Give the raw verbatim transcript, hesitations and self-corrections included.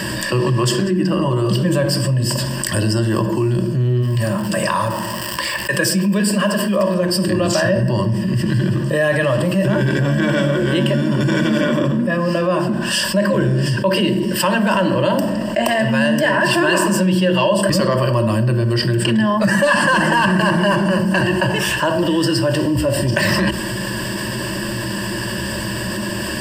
Und was für eine Gitarre? Oder? Ich bin Saxophonist. Ja, das ist natürlich auch cool. Ne? Ja, naja. Der Steven Wilson hatte früher auch ein Saxophon dabei. Ja, genau, den kennt ihr. Den kennt ihr. Ja, wunderbar. Na cool. Okay, fangen wir an, oder? Ähm, Weil ja, ich schmeiße uns nämlich hier raus. Ich sag einfach immer nein, dann werden wir schnell finden. Genau. Hartmut Rose ist heute unverfügbar.